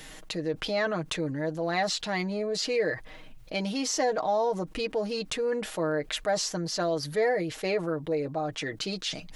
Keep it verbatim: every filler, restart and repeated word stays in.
to the piano tuner the last time he was here, and he said all the people he tuned for expressed themselves very favorably about your teaching.